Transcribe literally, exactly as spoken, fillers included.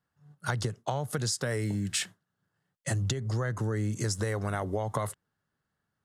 I get off of the stage and Dick Gregory is there when I walk off.